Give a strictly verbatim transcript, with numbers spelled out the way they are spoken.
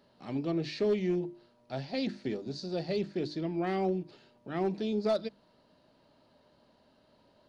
I'm going to show you a hay field. This is a hay field. See them round, round things out there?